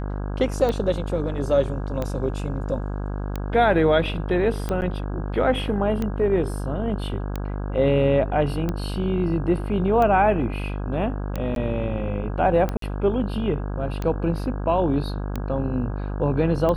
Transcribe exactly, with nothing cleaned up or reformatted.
O que, que você acha da gente organizar junto nossa rotina, então? Cara, eu acho interessante. O que eu acho mais interessante é a gente definir horários, né? É, e tarefas pelo dia. Eu acho que é o principal isso. Então, organizar o